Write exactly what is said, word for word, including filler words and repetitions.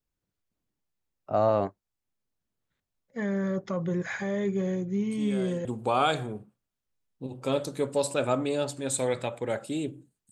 اه. آه طب الحاجة Que é دي. do bairro, um canto que eu posso levar. Minha, minha sogra tá por aqui.